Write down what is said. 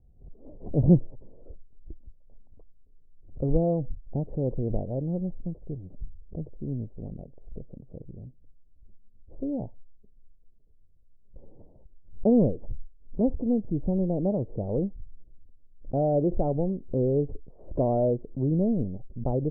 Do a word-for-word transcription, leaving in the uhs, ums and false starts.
Or well, actually I'll tell you about that. No, that's Thanksgiving. Thanksgiving is the one that's different for everyone. So yeah. Anyways, let's get into Sunday Night Metal, shall we? Uh, this album is Scars Remain by